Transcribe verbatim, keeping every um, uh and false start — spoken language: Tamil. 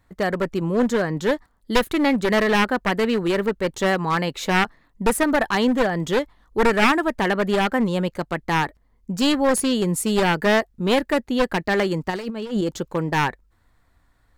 அறுபத்தி மூன்று அன்று லெப்டினன்ட் ஜெனரலாக பதவி உயர்வு பெற்ற மானேக்ஷா, டிசம்பர் ஐந்து அன்று ஒரு இராணுவத் தளபதியாக நியமிக்கப்பட்டார். ஜி ஓ சி-இன் சி-ஆக மேற்கத்திய கட்டளையின் தலைமையை ஏற்றுக்கொண்டார்.